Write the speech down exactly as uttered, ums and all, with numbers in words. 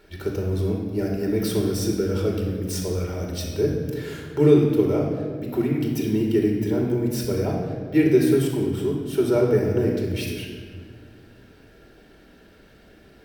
Birkat Amazon yani yemek sonrası beraha gibi mitzvalar haricinde burada Tora bikurim getirmeyi gerektiren bu mitzvaya bir de söz konusu sözel beyana eklemiştir.